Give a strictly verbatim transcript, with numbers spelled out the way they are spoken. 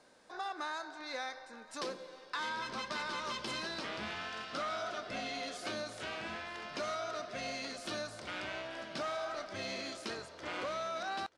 My mind's reacting to it. I'm about to go to pieces, go to pieces, go to pieces. Oh.